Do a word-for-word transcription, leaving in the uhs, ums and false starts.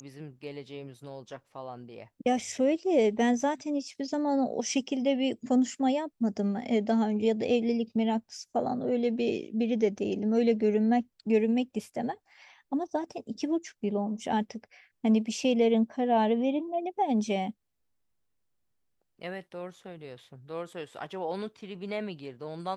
bizim geleceğimiz ne olacak falan diye. Ya şöyle, ben zaten hiçbir zaman o şekilde bir konuşma yapmadım e, daha önce, ya da evlilik meraklısı falan öyle bir biri de değilim. Öyle görünmek görünmek de istemem. Ama zaten iki buçuk yıl olmuş artık. Hani bir şeylerin kararı verilmeli bence. Evet, doğru söylüyorsun. Doğru söylüyorsun. Acaba onun tribine mi girdi? Ondan